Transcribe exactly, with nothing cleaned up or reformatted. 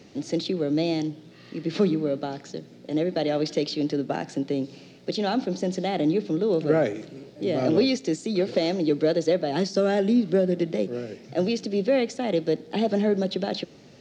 And since you were a man, before you were a boxer, and everybody always takes you into the boxing thing. But, you know, I'm from Cincinnati, and you're from Louisville. Right. Yeah, and we used to see your family, your brothers, everybody. I saw Ali's brother today. Right. And we used to be very excited, but I haven't heard much about you.